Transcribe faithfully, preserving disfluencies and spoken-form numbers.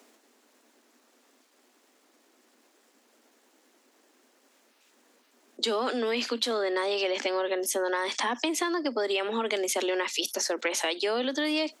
Yo no he escuchado de nadie que le estén organizando nada. Estaba pensando que podríamos organizarle una fiesta sorpresa. Yo el otro día